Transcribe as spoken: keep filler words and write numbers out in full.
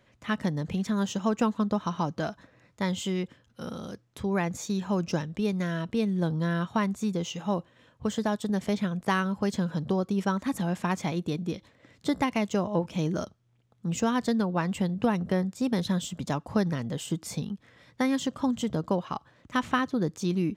他可能平常的时候状况都好好的，但是呃，突然气候转变啊，变冷啊，换季的时候，或是到真的非常脏，灰尘很多的地方，它才会发起来一点点，这大概就 OK 了。你说它真的完全断根，基本上是比较困难的事情，但要是控制得够好，它发作的几率